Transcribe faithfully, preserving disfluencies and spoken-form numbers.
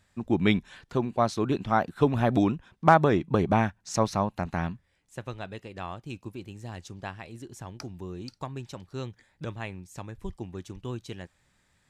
của mình thông qua số điện thoại không hai bốn ba bảy bảy ba sáu sáu tám tám. Dạ vâng ạ, bên cạnh đó thì quý vị thính giả chúng ta hãy giữ sóng cùng với Quang Minh Trọng Khương, đồng hành sáu mươi phút cùng với chúng tôi trên là